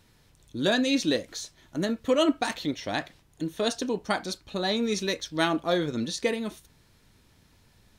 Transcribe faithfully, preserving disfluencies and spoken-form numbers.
Learn these licks and then put on a backing track and first of all practice playing these licks round over them, just getting a